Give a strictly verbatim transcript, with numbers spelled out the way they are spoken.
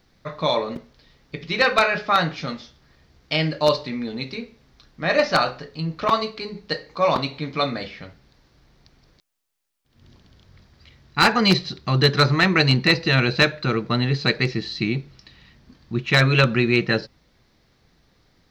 colon epithelial barrier functions and host immunity may result in chronic colonic inflammation. Agonists of the transmembrane intestinal receptor guanylate cyclase C, which I will abbreviate as